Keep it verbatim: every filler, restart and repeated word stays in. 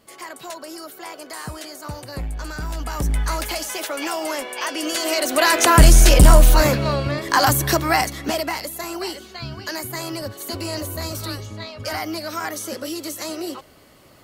Had a pole, but he was flagging die with his own gun. I'm my own boss. I don't take shit from no one. I be needing haters without y'all. This shit no fun. I lost a couple rats, made it back the same week. I'm that same nigga, still be in the same street. Yeah, that nigga hard as shit, but he just ain't me.